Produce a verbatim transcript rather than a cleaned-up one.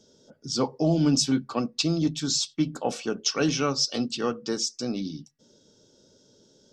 The omens will continue to speak of your treasures and your destiny.